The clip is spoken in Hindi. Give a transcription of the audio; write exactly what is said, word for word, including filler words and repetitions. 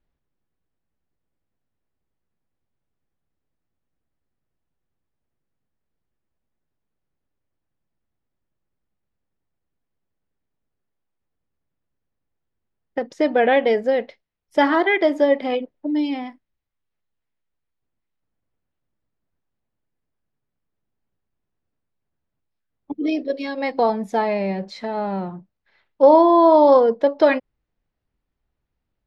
सबसे बड़ा डेजर्ट सहारा डेजर्ट है, इंडिया में है। पूरी दुनिया में कौन सा है? अच्छा। ओ, तब तो